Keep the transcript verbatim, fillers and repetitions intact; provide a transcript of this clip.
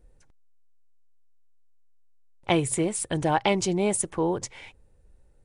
A C E S and our engineer support